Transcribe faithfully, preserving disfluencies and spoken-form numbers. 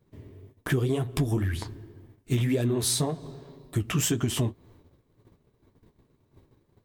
plus rien pour lui, et lui annonçant que tout ce que son